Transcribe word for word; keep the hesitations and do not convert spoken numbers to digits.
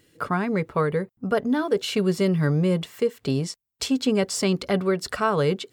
crime reporter, but now that she was in her mid-fifties, teaching at Saint Edward's College,